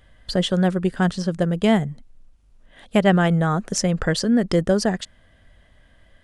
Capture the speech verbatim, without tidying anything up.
I shall never be conscious of them again. Yet am I not the same person that did those actions?